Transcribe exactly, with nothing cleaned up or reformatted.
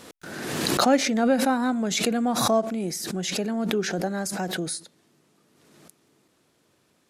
کاش اینا بفهمن مشکل ما خواب نیست، مشکل ما دور شدن از پتوست.